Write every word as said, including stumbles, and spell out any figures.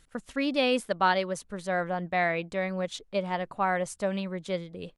For three days the body was preserved unburied, during which it had acquired a stony rigidity.